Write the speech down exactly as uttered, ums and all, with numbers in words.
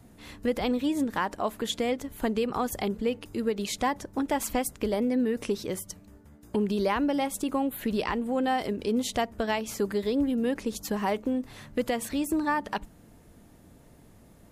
wird ein Riesenrad aufgestellt, von dem aus ein Blick über die Stadt und das Festgelände möglich ist. Um die Lärmbelästigung für die Anwohner im Innenstadtbereich so gering wie möglich zu halten, wird das Riesenrad ab